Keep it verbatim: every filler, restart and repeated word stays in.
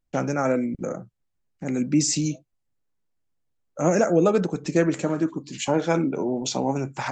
عندنا على ال... على البي سي. اه لا والله بجد كنت جايب الكاميرا دي، كنت مشغل وصورنا